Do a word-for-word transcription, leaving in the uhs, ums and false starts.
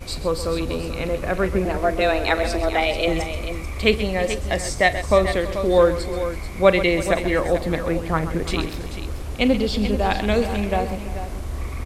supposed to leading, and if everything that we're doing every single day is taking us a step closer towards what it is that we are ultimately trying to achieve. In addition to that, another thing that I think